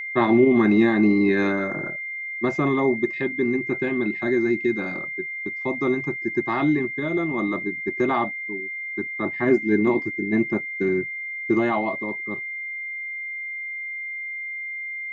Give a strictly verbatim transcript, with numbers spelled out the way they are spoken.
عموما يعني آه، مثلا لو بتحب ان انت تعمل حاجة زي كده بت- بتفضل انت تت- تتعلم فعلا ولا بت- بتلعب وبتنحاز لنقطة ان انت ت- تضيع وقت اكتر؟